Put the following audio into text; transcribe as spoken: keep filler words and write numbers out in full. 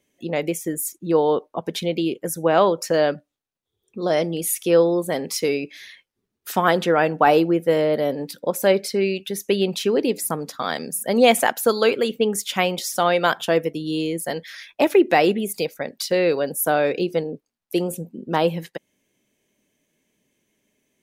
you know, this is your opportunity as well to learn new skills and to find your own way with it, and also to just be intuitive sometimes. And yes, absolutely, things change so much over the years, and every baby's different too. And so even things may have been